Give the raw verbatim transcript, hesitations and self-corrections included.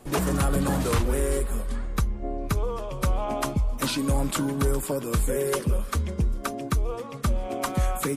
Different island on the wake up. And she know I'm too real for the fake love.